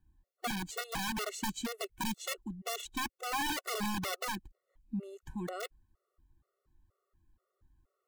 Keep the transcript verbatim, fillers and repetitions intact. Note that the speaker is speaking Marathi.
तुमची या वर्षीची विक्रीची उद्दिष्टे पूर्ण करण्याबाबत मी थोडं